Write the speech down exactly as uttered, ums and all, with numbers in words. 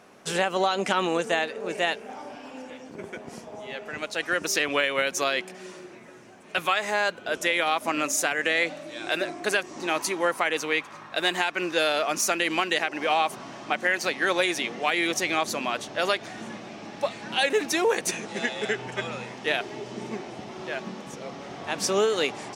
We have a lot in common with that. With that. Yeah, pretty much. I grew up the same way, where it's like, if I had a day off on a Saturday, yeah. and because I you know to work five days a week, and then happened to, on Sunday, Monday happened to be off, my parents were like, "You're lazy. Why are you taking off so much?" I was like, "But I didn't do it." Yeah, yeah, totally. Yeah. Yeah. So. Absolutely.